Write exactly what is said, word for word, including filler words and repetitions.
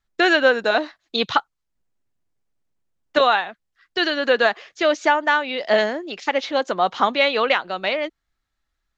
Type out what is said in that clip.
对对对对对，你旁对对对对对对，就相当于嗯，你开着车怎么旁边有两个没人